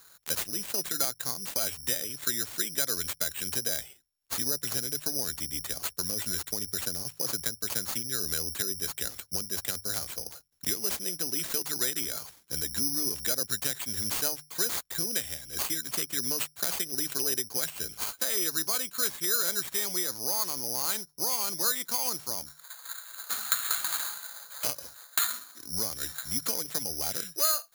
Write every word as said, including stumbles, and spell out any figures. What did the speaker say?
That's leafilter.com slash day for your free gutter inspection today. See representative for warranty details. Promotion is twenty percent off plus a ten percent senior or military discount. One discount per household. You're listening to Leaf Filter Radio, and the guru of gutter protection himself, Chris Coonahan, is here to take your most pressing leaf-related questions. Hey, everybody, Chris here. I understand we have Ron on the line. Ron, where are you calling from? Uh-oh. Ron, are you calling from a ladder? Well,